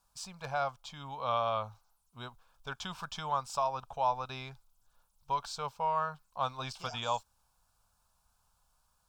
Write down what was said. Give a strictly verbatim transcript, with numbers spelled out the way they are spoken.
seem to have two, uh, we have, they're two for two on solid quality books so far, on at least for yes. the elf.